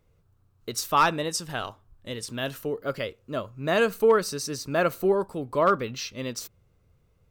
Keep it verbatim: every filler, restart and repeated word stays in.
It's five minutes of hell, and it's metaphor. Okay, no, metaphoresis is metaphorical garbage, and it's